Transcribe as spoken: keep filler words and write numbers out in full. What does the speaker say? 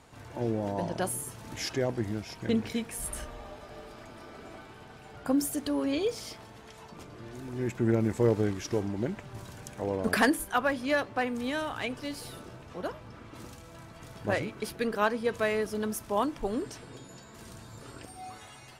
Aua. Wenn du das ich sterbe hier schnell. hinkriegst. Kommst du durch? Nee, ich bin wieder an den Feuerbällen gestorben. Moment. Aber du kannst aber hier bei mir eigentlich, oder? Was? Weil ich bin gerade hier bei so einem Spawnpunkt.